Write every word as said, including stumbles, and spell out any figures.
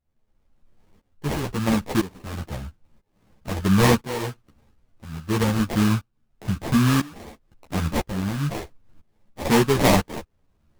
This is the main quote of everything. As the metaphor and the good energy continues and expands, so does